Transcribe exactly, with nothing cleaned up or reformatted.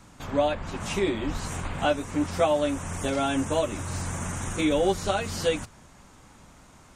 right to choose over controlling their own bodies. He also seeks